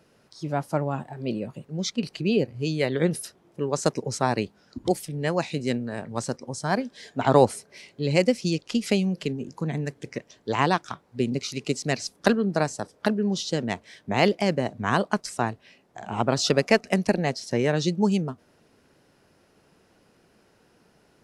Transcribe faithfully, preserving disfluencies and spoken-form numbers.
qu'il va falloir améliorer. المشكل الكبير هي العنف في الوسط الأسري وفي النواحي ديال الوسط الأسري معروف. الهدف هي كيف يمكن يكون عندك العلاقة بين داكشي اللي كيتمارس في قلب المدرسة في قلب المجتمع مع الآباء مع الأطفال عبر الشبكات الإنترنت، فهي راه جد مهمة.